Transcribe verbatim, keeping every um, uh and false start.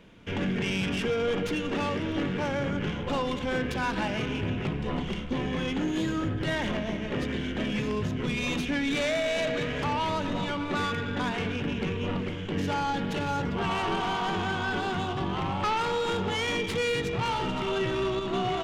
Be sure to hold her, hold her tight. When you dance, you'll squeeze her, yeah, with all your might. Such a thrill, oh, when she's close to you.